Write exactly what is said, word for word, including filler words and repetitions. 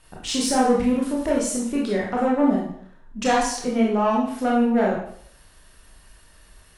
She saw the beautiful face and figure of a woman dressed in a long flowing robe.